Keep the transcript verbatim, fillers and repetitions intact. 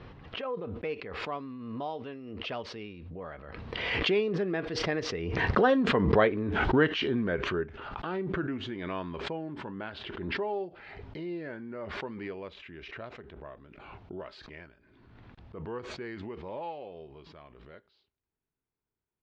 Joe the Baker from Malden, Chelsea, wherever. James in Memphis, Tennessee. Glenn from Brighton. Rich in Medford. I'm producing and on the phone from Master Control and uh, from the illustrious Traffic Department, Russ Gannon. The birthdays with all the sound effects.